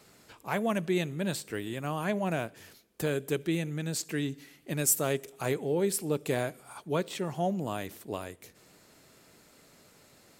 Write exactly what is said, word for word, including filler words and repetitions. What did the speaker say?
I want to be in ministry, you know, I want to, to to be in ministry. And it's like, I always look at, what's your home life like?